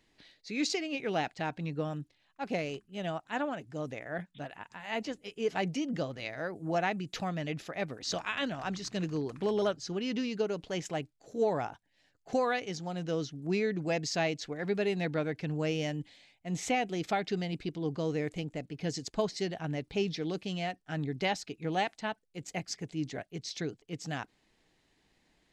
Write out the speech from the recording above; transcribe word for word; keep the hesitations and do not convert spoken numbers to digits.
So you're sitting at your laptop and you're going, okay, you know, I don't want to go there, but I, I just, if I did go there, would I be tormented forever? So I don't know, I'm just going to Google it. Blah, blah, blah. So what do you do? You go to a place like Quora. Quora is one of those weird websites where everybody and their brother can weigh in. And sadly, far too many people who go there think that because it's posted on that page you're looking at on your desk at your laptop, it's ex cathedra. It's truth. It's not.